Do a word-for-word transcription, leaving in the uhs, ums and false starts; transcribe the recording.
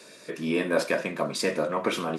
tiendas que hacen camisetas, ¿no? Personalizadas